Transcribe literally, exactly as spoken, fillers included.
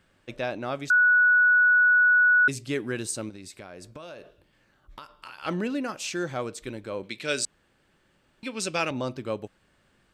like that, and obviously is get rid of some of these guys. But I, I'm really not sure how it's going to go, because I think it was about a month ago before